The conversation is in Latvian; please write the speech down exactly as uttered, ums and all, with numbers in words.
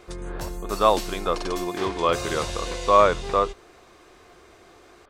Un tad alus rindās ilgu, ilgu laiku ir jāstāv. Tā ir, tā...